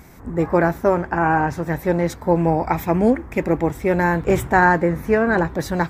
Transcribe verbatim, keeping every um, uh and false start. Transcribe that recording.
de corazón a asociaciones como AFAMUR, que proporcionan esta atención a las personas